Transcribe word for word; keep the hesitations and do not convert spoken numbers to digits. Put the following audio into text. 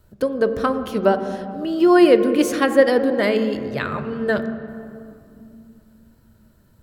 ꯇꯨꯡꯗ ꯐꯝꯈꯤꯕ ꯃꯤꯑꯣꯏ ꯑꯗꯨꯒꯤ ꯁꯥꯖꯠ ꯑꯗꯨꯅ ꯑꯩ ꯌꯥꯝꯅ